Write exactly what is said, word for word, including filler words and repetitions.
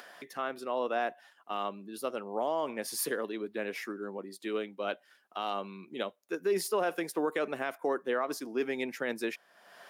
times and all of that. Um, there's nothing wrong necessarily with Dennis Schroeder and what he's doing, but um, you know, th- they still have things to work out in the half court. They're obviously living in transition.